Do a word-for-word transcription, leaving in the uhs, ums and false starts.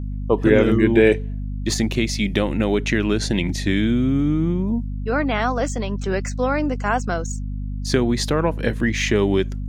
Hope you're having a good day. Just in case you don't know what you're listening to... You're now listening to Exploring the Cosmos. So we start off every show with